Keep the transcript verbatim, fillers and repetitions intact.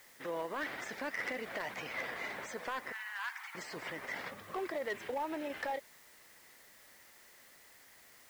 Dova, să facă caritate, să facă acte de suflet. Cum credeți, oamenii care